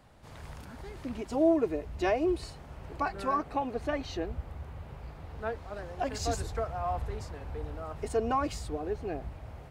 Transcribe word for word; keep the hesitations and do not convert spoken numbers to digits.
I don't think it's all of it, James. Back no. to our conversation. No, I don't think so. If I'd have struck that half decent, it would have been enough. It's a nice one, isn't it?